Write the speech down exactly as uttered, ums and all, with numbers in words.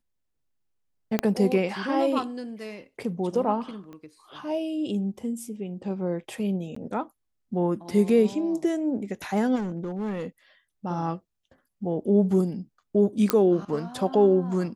약간 되게 어, 하이, 들어봤는데 그게 뭐더라? 정확히는 모르겠어. 하이 인텐시브 인터벌 트레이닝인가? 뭐 되게 어, 힘든, 그러니까 다양한 운동을 어. 막 뭐 오 분, 오, 이거 오 분, 저거 아, 오 분